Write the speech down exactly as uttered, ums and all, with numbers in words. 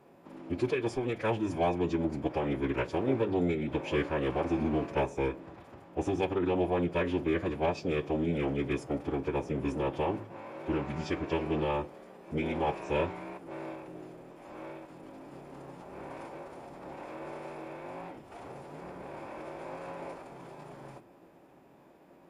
I tutaj dosłownie każdy z Was będzie mógł z botami wygrać. Oni będą mieli do przejechania bardzo długą trasę, bo są zaprogramowani tak, żeby jechać właśnie tą linią niebieską, którą teraz im wyznaczam, którą widzicie chociażby na minimapce.